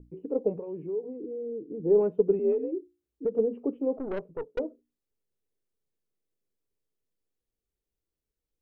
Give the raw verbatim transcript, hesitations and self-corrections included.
aqui para comprar o jogo e, e ver mais sobre ele. E depois a gente continua a conversa, tá bom?